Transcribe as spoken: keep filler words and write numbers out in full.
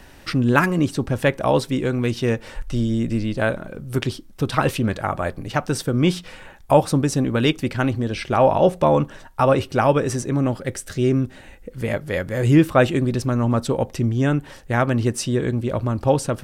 schon lange nicht so perfekt aus wie irgendwelche, die, die, die da wirklich total viel mitarbeiten. Ich habe das für mich auch so ein bisschen überlegt, wie kann ich mir das schlau aufbauen, aber ich glaube, es ist immer noch extrem, wäre wär, wär hilfreich, irgendwie das mal nochmal zu optimieren. Ja, wenn ich jetzt hier irgendwie auch mal einen Post habe